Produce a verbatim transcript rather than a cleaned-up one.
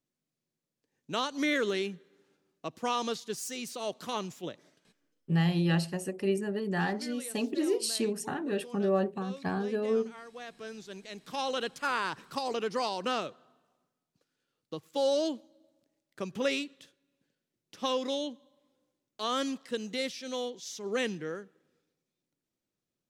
Not merely a promise to cease all conflict. Né? E eu acho que essa crise, na verdade, sempre existiu, sabe? Hoje, quando eu olho para trás, eu... No. The full, complete, total, unconditional surrender